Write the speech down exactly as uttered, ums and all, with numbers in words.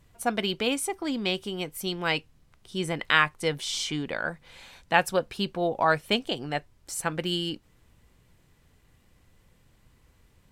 Somebody basically making it seem like he's an active shooter. That's what people are thinking, that somebody